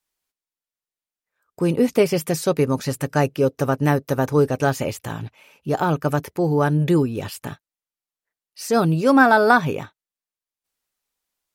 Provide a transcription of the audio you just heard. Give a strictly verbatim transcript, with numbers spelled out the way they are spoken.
Kuin yhteisestä sopimuksesta kaikki ottavat näyttävät huikat laseistaan ja alkavat puhua Duijasta. Se on Jumalan lahja.